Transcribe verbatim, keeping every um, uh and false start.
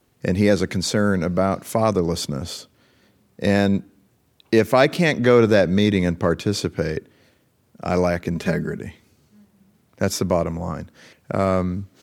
and he has a concern about fatherlessness. And if I can't go to that meeting and participate, I lack integrity. That's the bottom line. Um,